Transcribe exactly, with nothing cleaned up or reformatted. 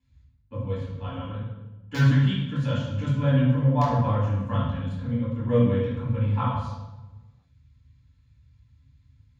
a voice replied out of it. "There's a geek procession just landed from a water barge in front and is coming up the roadway to Company House."